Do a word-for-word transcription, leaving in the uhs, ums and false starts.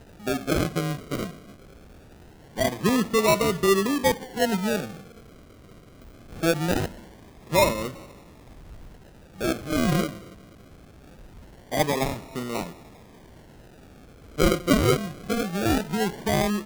begotten Son. Maar whosoever believeth in him should not perish, but have everlasting life. For the Father sent not his Son